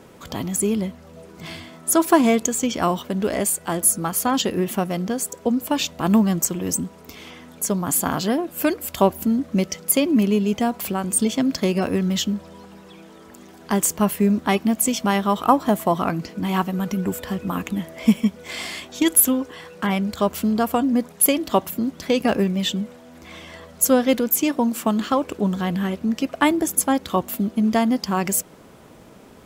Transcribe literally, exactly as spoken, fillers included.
auch deine Seele. So verhält es sich auch, wenn du es als Massageöl verwendest, um Verspannungen zu lösen. Zur Massage fünf Tropfen mit zehn Milliliter pflanzlichem Trägeröl mischen. Als Parfüm eignet sich Weihrauch auch hervorragend. Naja, wenn man den Duft halt mag, ne? Hierzu ein Tropfen davon mit zehn Tropfen Trägeröl mischen. Zur Reduzierung von Hautunreinheiten gib ein bis zwei Tropfen in deine Tages-